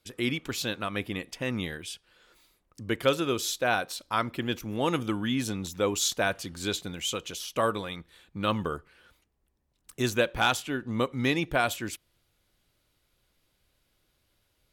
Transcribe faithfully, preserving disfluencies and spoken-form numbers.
eighty percent not making it ten years. Because of those stats, I'm convinced one of the reasons those stats exist and they're such a startling number is that pastor, m- many pastors